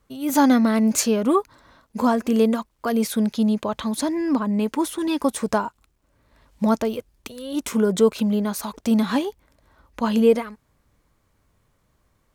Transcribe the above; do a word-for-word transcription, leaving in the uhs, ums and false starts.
कतिजना मान्छेहरू गल्तीले नक्कली सुन किनिपठाउँछन् भन्ने पो सुनेको छु त। म त यति ठुलो जोखिम लिन सक्तिनँ है। पहिले राम्ररी